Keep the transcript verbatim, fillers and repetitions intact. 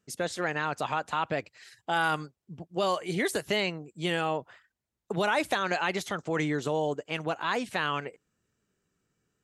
especially right now. It's a hot topic. Um, well, here's the thing, you know, what I found, I just turned forty years old. And what I found